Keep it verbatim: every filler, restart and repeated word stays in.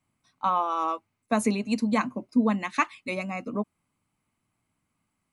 เอ่อ ฟัซิลิตี ทุกอย่างครบถ้วนนะคะ เดี๋ยวยังไง ต รบ